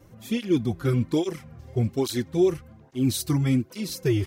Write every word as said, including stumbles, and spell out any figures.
filho do cantor, compositor, instrumentista e